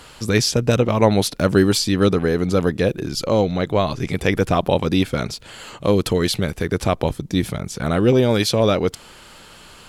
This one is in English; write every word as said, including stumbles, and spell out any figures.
They said that about almost every receiver the Ravens ever get is, oh, Mike Wallace, he can take the top off of defense. Oh, Torrey Smith, take the top off of defense. And I really only saw that with